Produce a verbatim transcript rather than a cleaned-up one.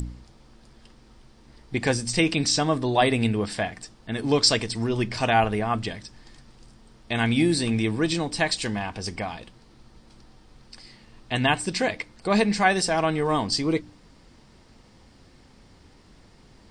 because it's taking some of the lighting into effect, and it looks like it's really cut out of the object. And I'm using the original texture map as a guide. And that's the trick. Go ahead and try this out on your own. See what it